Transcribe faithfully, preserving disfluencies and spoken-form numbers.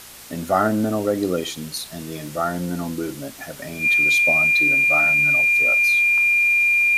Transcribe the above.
Environmental regulations and the environmental movement have aimed to respond to environmental threats.